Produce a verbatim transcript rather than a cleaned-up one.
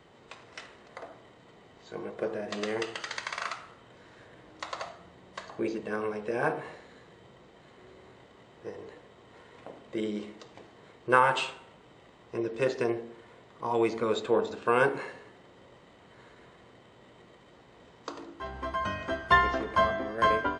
So I'm going to put that in there. Squeeze it down like that. And the notch in the piston always goes towards the front.